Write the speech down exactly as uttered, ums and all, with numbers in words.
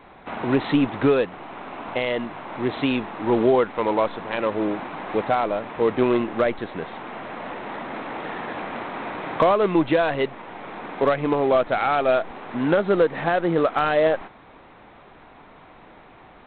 received good and received reward from Allah subhanahu wa ta'ala for doing righteousness. قال المجاهد رحمه الله تعالى نزلت هذه الآية